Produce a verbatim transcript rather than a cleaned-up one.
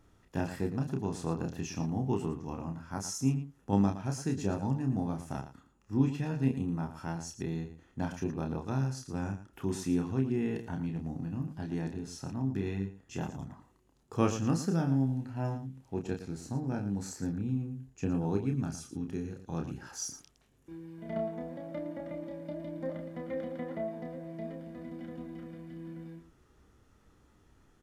در خدمت با سعادت شما بزرگواران هستیم با مبحث جوان موفق. رویکرد این مبحث به نهج البلاغه است و توصیه های امیرالمؤمنین علی علیه السلام به جوانان. کارشناس برنامه هم حجت الاسلام و المسلمین جناب آقای مسعود عالی هستند.